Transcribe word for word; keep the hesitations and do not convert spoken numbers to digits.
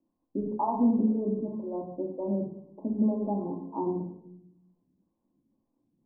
This album became popular just as it was tumbling down and